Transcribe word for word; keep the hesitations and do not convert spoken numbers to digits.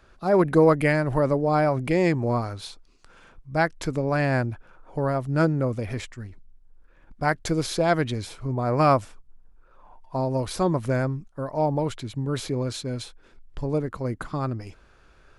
I would go again where the wild game was, back to the land whereof none know the history, back to the savages whom I love, although some of them are almost as merciless as political economy.